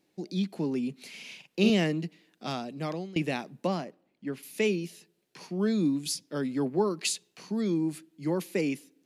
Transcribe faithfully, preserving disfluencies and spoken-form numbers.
equally. And uh, not only that, but your faith proves, or your works prove your faith